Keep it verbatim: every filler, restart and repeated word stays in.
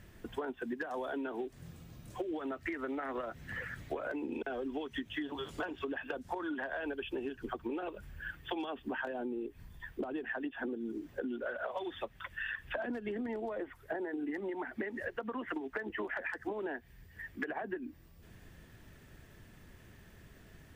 التوانسة بدعوى أنه هو نقيض النهضة وأن الفوت يتشيل ومنسوا الأحزاب كلها أنا باش نهيلكم حكم النهضة، ثم أصبح يعني بعدين حليفهم الأوسط. فأنا اللي يهمني هو أنا اللي يهمني دبر روسهم، وكان شو حكمونا بالعدل